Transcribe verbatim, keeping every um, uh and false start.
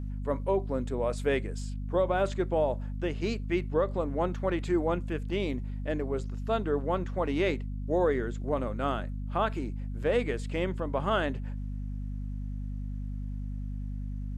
From Oakland to Las Vegas. Pro basketball, the Heat beat Brooklyn one twenty-two to one fifteen, and it was the Thunder one twenty-eight, Warriors one oh nine. Hockey, Vegas came from behind